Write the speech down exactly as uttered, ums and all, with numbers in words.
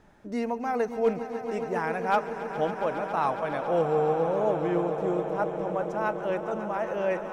ดีมากๆเลยคุณอีกอย่างนะครับผมเปิดหน้าต่างไปเนี่ยโอ้โหวิวทิวทัศน์ธรรมชาติเอ่ยต้นไม้เอ่ย